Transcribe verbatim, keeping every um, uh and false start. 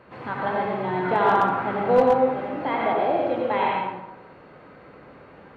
hoặc là hình tròn, hình vuông, chúng ta để trên bàn